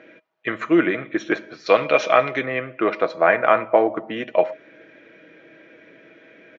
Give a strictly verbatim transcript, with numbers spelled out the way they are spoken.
Im Frühling ist es besonders angenehm, durch das Weinanbaugebiet auf